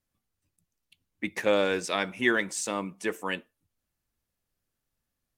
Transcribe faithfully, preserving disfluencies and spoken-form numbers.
because I'm hearing some different